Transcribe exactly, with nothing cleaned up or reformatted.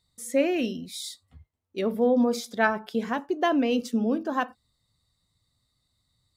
Vocês, eu vou mostrar aqui rapidamente, muito rapidamente.